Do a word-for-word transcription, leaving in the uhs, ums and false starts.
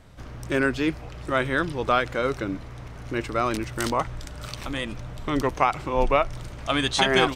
energy right here, a little Diet Coke and Nature Valley Nutrigrain bar. I mean, I'm gonna go pot for a little bit. I mean, the chip in